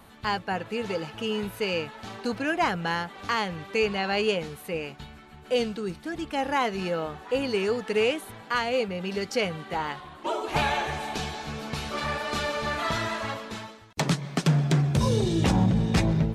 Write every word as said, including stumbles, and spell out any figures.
A partir de las quince, tu programa Antena Bahiense. En tu histórica radio, L U tres A M mil ochenta.